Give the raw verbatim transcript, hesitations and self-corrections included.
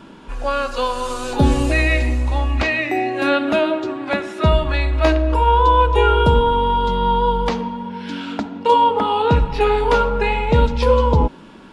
Qua rồi cùng đi, cùng đi ngàn năm về sau mình vẫn có nhau. Tô màu đất trời hoang tình yêu chung.